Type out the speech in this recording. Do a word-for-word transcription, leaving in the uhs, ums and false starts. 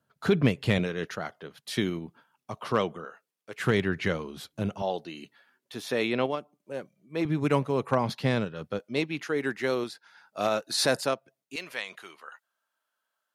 could make Canada attractive to a Kroger, a Trader Joe's, an Aldi, to say, you know what, maybe we don't go across Canada, but maybe Trader Joe's uh, sets up in Vancouver.